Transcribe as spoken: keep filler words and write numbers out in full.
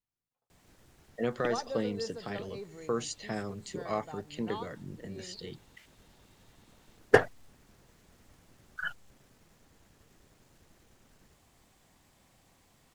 Enterprise claims the title of first town to offer kindergarten in the state.